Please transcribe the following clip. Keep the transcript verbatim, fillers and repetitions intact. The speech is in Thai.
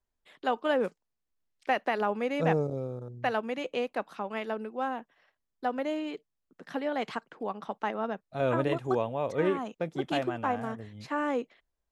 เราก็เลยแบบแต่แต่เราไม่ได้เแบบออแต่เราไม่ได้เอ๊ะกับเขาไงเรานึกว่าเราไม่ได้เขาเรียกอะไรทักท้วงเขาไปว่าแบบเออไม่ได้อ้าวเมื่อเมื่อทวงว่าเอ้ใช่ยเมื่อกี้เมื่อกี้เพิ่งไปมานะไปมาอะไรอย่างงี้ใช่